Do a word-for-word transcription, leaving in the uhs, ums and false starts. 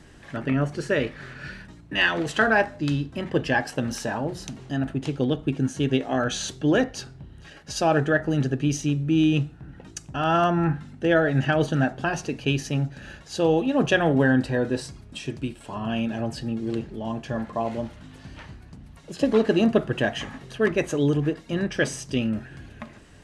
Nothing else to say. Now we'll start at the input jacks themselves, and if we take a look, we can see they are split, soldered directly into the P C B. Um, they are housed in that plastic casing, so you know, general wear and tear, this should be fine. I don't see any really long-term problem. Let's take a look at the input protection. That's where it gets a little bit interesting.